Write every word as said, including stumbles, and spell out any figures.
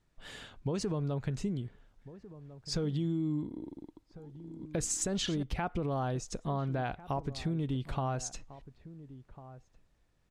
most of them don't continue. Most of them don't continue. So you, so you essentially capitalized on that opportunity cost. Opportunity cost.